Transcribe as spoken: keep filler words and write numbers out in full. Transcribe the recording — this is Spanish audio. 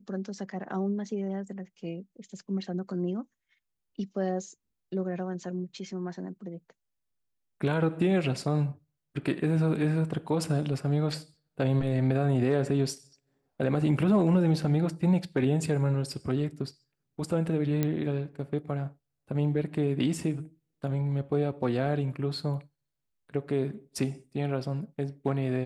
pronto sacar aún más ideas de las que estás conversando conmigo y puedas lograr avanzar muchísimo más en el proyecto. Claro, tienes razón, porque eso, eso es otra cosa. Los amigos también me, me dan ideas. Ellos, además, incluso uno de mis amigos tiene experiencia, hermano, en estos proyectos. Justamente debería ir al café para también ver qué dice. También me puede apoyar, incluso. Creo que sí, tienes razón, es buena idea.